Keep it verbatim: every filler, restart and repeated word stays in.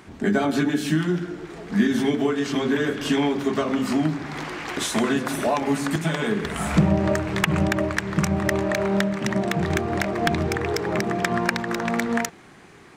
Mesdames et messieurs, les ombres légendaires qui entrent parmi vous sont les trois mousquetaires.